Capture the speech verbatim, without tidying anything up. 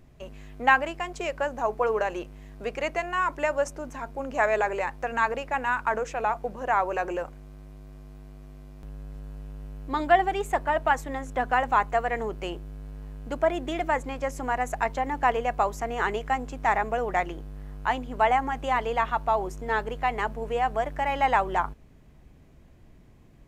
नागरिकांची एकच धावपळ उडाली। विक्रेत्यांना आपल्या वस्तू झाकून घ्याव्या लागल्या तर नागरिकांना आडोशाला उभं राहावं लागलं। मंगळवारी सकाळपासूनच ढगाळ वातावरण होते। दुपारी दीड वाजण्याच्या सुमारास अचानक आलेल्या पावसाने अनेकांची तारांबळ उडाली। ऐन हिवाळ्यामध्ये आलेला हा पाऊस नागरिकांना भुवया वर करायला लावला।